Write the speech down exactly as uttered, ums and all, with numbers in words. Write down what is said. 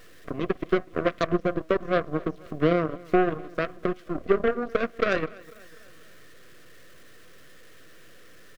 comida, porque eu, eu acabo usando todas as roupas de fogão, forno, sabe? Então, tipo, eu não uso air fryer.